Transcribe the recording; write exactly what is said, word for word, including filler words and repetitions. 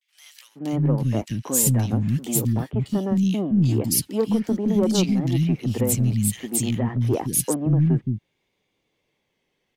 Na Evrope, koje je danas dio Pakistana i Indije, iako su bili jedna od najvećih drevnih civilizacija, o njima se